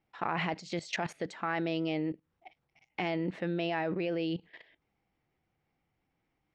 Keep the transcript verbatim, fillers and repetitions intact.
I had to just trust the timing. And, and for me, I really